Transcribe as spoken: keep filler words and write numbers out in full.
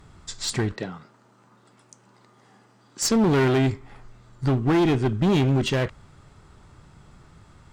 straight down. Similarly, the weight of the beam, which acts